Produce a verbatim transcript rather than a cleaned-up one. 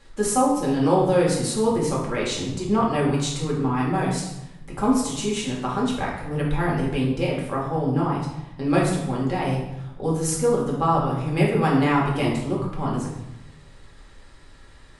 The Sultan and all those who saw this operation did not know which to admire most, the constitution of the hunchback who had apparently been dead for a whole night and most of one day, or the skill of the barber whom everyone now began to look upon as